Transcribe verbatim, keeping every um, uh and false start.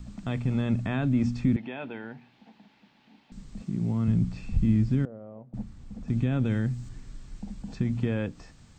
I can then add these two together, T one and T zero together, to get